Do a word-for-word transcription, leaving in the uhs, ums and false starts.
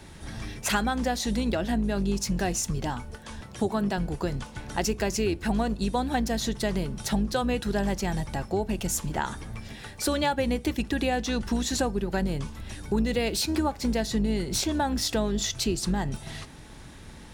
사망자 수는 열한 명이 증가했습니다. 보건당국은 아직까지 병원 입원 환자 숫자는 정점에 도달하지 않았다고 밝혔습니다. 소냐 베네트 빅토리아주 부수석 의료관은 오늘의 신규 확진자 수는 실망스러운 수치이지만